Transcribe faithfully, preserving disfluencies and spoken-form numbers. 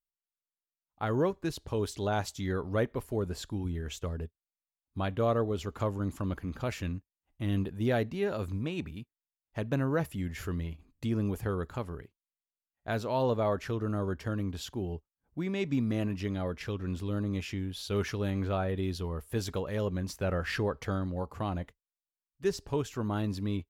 I wrote this post last year right before the school year started. My daughter was recovering from a concussion, and the idea of maybe had been a refuge for me dealing with her recovery. As all of our children are returning to school, we may be managing our children's learning issues, social anxieties, or physical ailments that are short-term or chronic. This post reminds me